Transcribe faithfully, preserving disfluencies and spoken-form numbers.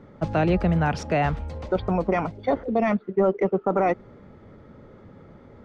Наталья Каминарская. То, что мы прямо сейчас собираемся делать, это собрать